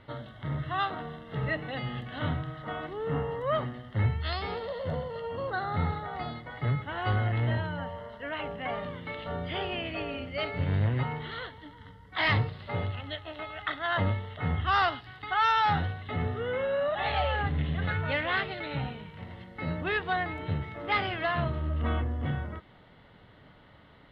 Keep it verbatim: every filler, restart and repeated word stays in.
Right there. Take it easy. You're rocking me. We're on steady road.